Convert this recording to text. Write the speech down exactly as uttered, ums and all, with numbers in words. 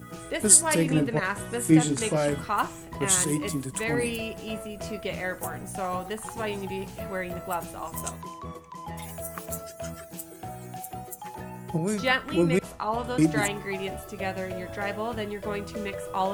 This Let's is why you need the mask. This Ephesians stuff makes you cough, and it's very easy to get airborne. So this is why you need to be wearing the gloves also. We, Gently mix we, all of those dry ingredients together in your dry bowl. Then you're going to mix all of